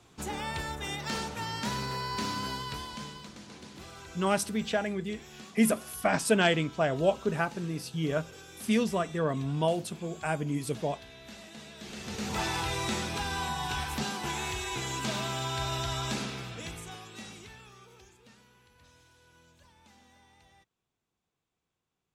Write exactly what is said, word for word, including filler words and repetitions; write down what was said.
Nice to be chatting with you. He's a fascinating player. What could happen this year? Feels like there are multiple avenues of what.